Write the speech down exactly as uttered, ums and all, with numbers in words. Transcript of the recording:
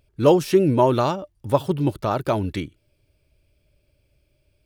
لؤچینگ مولا و خود مختار کاؤنٹی